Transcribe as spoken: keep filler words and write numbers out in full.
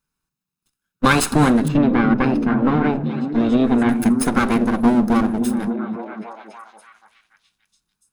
Ma ispoolne sünnipäeva tähistanud Lauri oli liidumärk, et sõbrad endale koju poole kutsuda.